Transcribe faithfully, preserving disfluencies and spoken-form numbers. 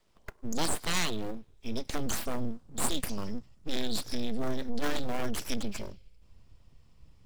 This value, and it comes from seq one, is a very large integer.